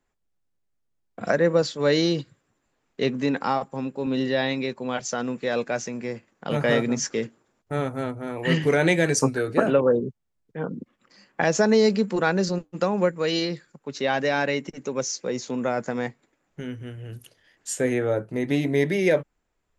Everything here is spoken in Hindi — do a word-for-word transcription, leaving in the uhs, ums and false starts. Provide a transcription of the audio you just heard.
अरे बस वही, एक दिन आप हमको मिल जाएंगे कुमार सानू के, अलका सिंह के, हाँ अलका हाँ हाँ। याग्निक के। हाँ हाँ हाँ, वो पुराने गाने सुनते हो क्या? मतलब वही, ऐसा नहीं है कि पुराने सुनता हूँ, बट वही कुछ यादें आ रही थी तो बस वही सुन रहा था मैं। हम्म हम्म हम्म। सही बात। मे बी मे बी अब